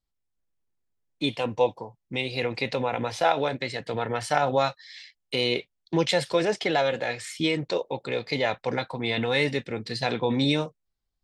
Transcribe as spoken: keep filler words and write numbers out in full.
y tampoco. Me dijeron que tomara más agua, empecé a tomar más agua, eh, muchas cosas que la verdad siento o creo que ya por la comida no es, de pronto es algo mío,